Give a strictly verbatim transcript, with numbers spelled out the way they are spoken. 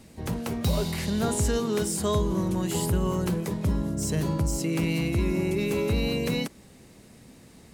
Bak nasıl solmuştur sensiz.